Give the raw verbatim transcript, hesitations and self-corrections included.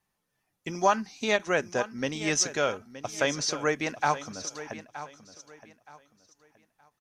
In one he had read that many years ago a famous Arabian alchemist had